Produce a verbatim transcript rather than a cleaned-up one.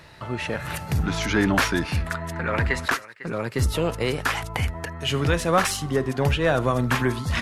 Recherche. Le sujet est lancé. Alors la question, alors la question est à la tête. Je voudrais savoir s'il y a des dangers à avoir une double vie.